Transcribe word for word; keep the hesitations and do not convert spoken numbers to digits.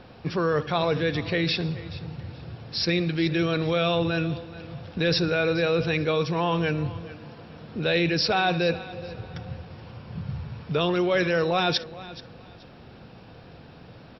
for a college education, seem to be doing well, then this or that or the other thing goes wrong, and they decide that the only way their lives